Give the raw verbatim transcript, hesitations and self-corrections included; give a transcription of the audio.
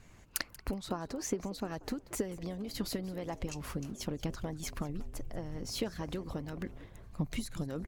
Bonsoir à tous et bonsoir à toutes, bienvenue sur ce nouvel apérophonie sur le quatre-vingt-dix point huit euh, sur Radio Grenoble, Campus Grenoble.